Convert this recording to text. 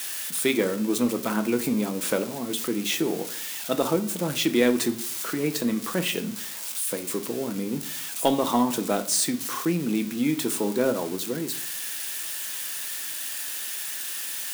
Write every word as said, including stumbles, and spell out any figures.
figure and was not a bad-looking young fellow, I was pretty sure, at the hope that I should be able to create an impression, favourable, I mean, on the heart of that supremely beautiful girl was raised.